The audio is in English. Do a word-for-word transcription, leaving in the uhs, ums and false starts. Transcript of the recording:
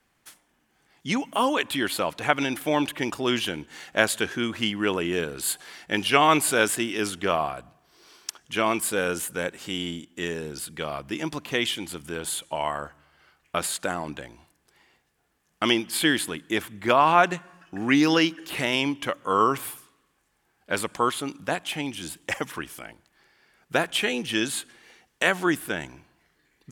You owe it to yourself to have an informed conclusion as to who he really is. And John says he is God. John says that he is God. The implications of this are astounding. I mean, seriously, if God really came to earth as a person, that changes everything. That changes everything.